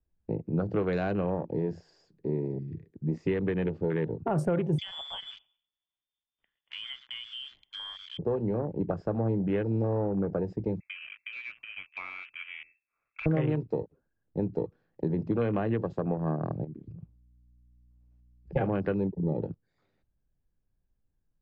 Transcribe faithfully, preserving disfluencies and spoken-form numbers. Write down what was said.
Eh, nuestro verano es eh, diciembre, enero, febrero. Ah, hasta ahorita. Otoño y pasamos a invierno, me parece que en no, no, Ok, miento, miento. El veintiuno de mayo pasamos a invierno. ya. Estamos entrando en invierno ahora.